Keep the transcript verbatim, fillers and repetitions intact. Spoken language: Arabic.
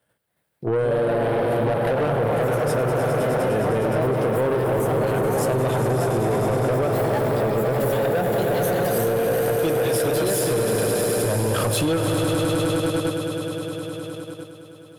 وفي مركبة مركبة أساس بيعملوا تجارب أو بتصلح جزء من المركبة أو بتركب حاجة. أكيد إحساس يعني خطير.